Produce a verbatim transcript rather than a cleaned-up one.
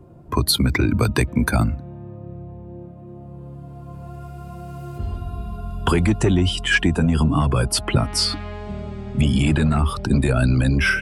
Putzmittel überdecken kann. Brigitte Licht steht an ihrem Arbeitsplatz. Wie jede Nacht, in der ein Mensch